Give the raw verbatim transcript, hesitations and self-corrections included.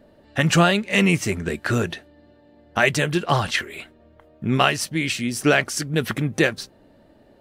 and trying anything they could. I attempted archery. My species lacks significant depth